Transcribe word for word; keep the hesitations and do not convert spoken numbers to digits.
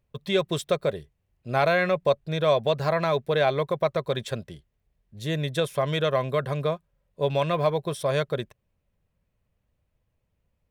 ତୃତୀୟ ପୁସ୍ତକରେ, ନାରାୟଣ ପତ୍ନୀର ଅବଧାରଣା ଉପରେ ଆଲୋକପାତ କରିଛନ୍ତି, ଯିଏ ନିଜ ସ୍ୱାମୀର ରଙ୍ଗଢଙ୍ଗ ଓ ମନୋଭାବକୁ ସହ୍ୟ କରିଥାଏ ।